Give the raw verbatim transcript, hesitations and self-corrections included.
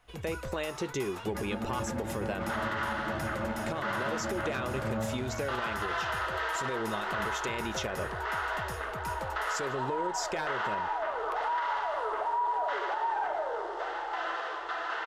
they plan to do will be impossible for them. Come, let us go down and confuse their language, so they will not understand each other. So the Lord scattered them,